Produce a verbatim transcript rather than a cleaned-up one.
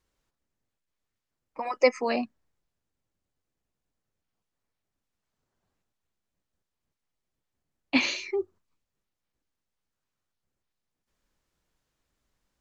¿Cómo te fue?